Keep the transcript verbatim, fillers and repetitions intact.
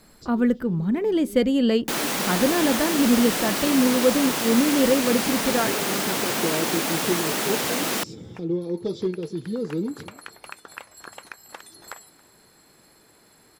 அவளுக்கு மனநிலை சரியில்லை. அதனாலதான் என்னுடைய சட்டை முழுவதும் உமிழ்நீரை வடித்திருக்கிறாள்.